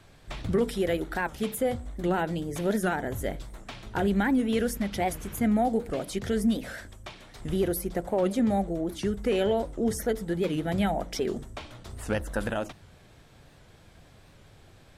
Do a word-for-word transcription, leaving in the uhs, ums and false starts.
Blokiraju kapljice, glavni izvor zaraze, ali manje virusne čestice mogu proći kroz njih. Virusi takođe mogu ući u telo usled dodirivanja očiju. Svetska zdravstvena